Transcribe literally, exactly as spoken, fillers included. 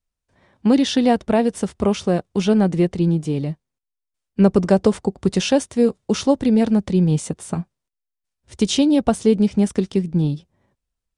Мы решили отправиться в прошлое уже на две-три недели. На подготовку к путешествию ушло примерно три месяца. В течение последних нескольких дней